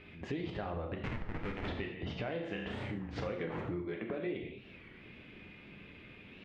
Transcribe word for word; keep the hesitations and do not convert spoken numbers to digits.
Sicht, aber mit Geschwindigkeit sind Flugzeuge Vögeln überlegen.